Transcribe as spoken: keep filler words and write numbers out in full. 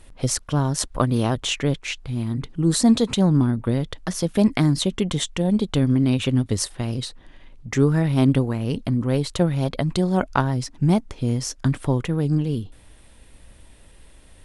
His clasp on the outstretched hand loosened until Margaret, as if in answer to the stern determination of his face, drew her hand away and raised her head until her eyes met his unfalteringly.